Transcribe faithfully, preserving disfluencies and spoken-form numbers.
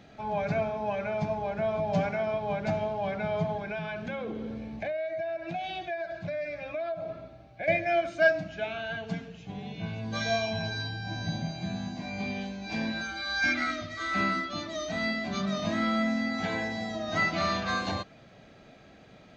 I know, I know, I know, I know, I know, I know, and I know. Hey, gotta leave that thing alone. Ain't no sunshine when she's gone.